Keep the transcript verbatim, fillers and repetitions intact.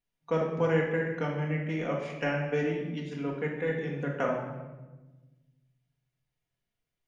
Incorporated community of Stanberry is located in the town.